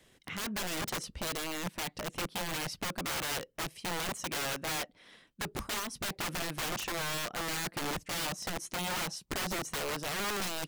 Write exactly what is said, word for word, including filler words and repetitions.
have been anticipating. In fact, I think you and I spoke about it a few months ago, that the prospect of an eventual American withdrawal, since the U S presidency was only